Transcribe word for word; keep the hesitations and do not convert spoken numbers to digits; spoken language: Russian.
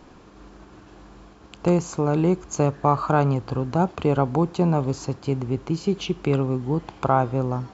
tesla лекция по охране труда при работе на высоте две тысячи первый год правила